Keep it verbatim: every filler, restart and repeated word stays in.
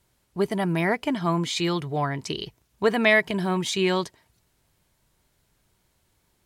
with an American Home Shield warranty. With American Home Shield,